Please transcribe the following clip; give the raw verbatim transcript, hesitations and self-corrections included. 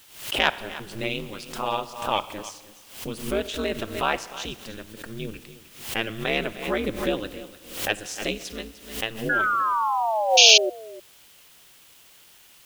Captain, whose name was Tars Tarkas, was virtually the vice chieftain of the community, and a man of great ability as a statesman and warrior.